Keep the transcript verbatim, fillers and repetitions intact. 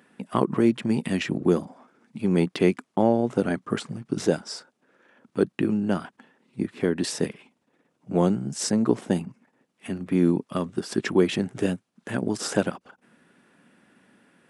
Outrage me as you will. You may take all that I personally possess, but do not, you care to say, one single thing in view of the situation that that will set up.